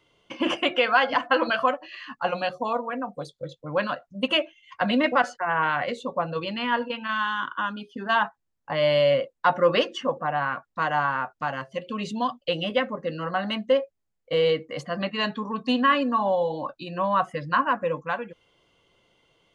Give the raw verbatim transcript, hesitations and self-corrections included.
que que vaya, a lo mejor a lo mejor, bueno, pues pues pues bueno, di que a mí me pasa eso, cuando viene alguien a a mi ciudad, eh, aprovecho para para para hacer turismo en ella, porque normalmente, eh, estás metida en tu rutina y no y no haces nada, pero claro, yo